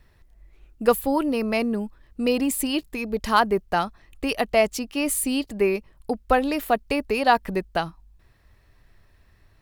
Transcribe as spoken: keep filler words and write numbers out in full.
ਗ਼ਫੂਰ ਨੇ ਮੈਨੂੰ ਮੇਰੀ ਸੀਟ ਤੇ ਬਿਠਾ ਦਿੱਤਾ ਤੇ ਅਟੈਚੀਕੇਸ ਸੀਟ ਦੇ ਉਪਰਲੇ ਫੱਟੇ ਤੇ ਰੱਖ ਦਿੱਤਾ.